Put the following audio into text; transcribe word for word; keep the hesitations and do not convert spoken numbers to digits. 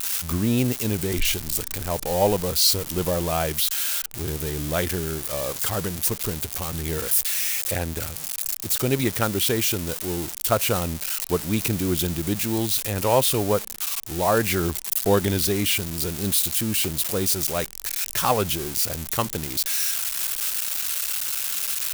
green innovations that can help all of us uh, live our lives with a lighter uh, carbon footprint upon the earth. And uh, it's going to be a conversation that will touch on what we can do as individuals and also what larger organizations and institutions, places like colleges and companies,